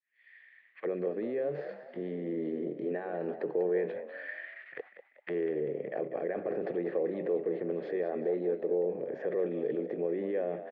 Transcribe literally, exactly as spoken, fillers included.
Fueron dos días y, y nada, nos tocó ver eh, a, a gran parte de nuestros viajes favoritos, por ejemplo, no sé, Adambello, tocó Cerro el, el último día,